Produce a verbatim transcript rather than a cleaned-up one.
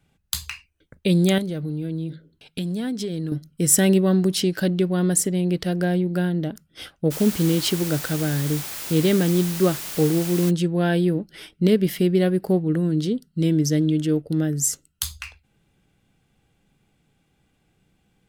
Ennyanja Bunyonyi. Ennyanja eno esangibwa mu bukiikaddyo bw'amaserengeta ga Uganda okumpi n'ekibuga Kabale era emanyiddwa olw'obulungi bwayo n'ebifo ebirabika obulungi n'emizannyo gy'oku mazzi.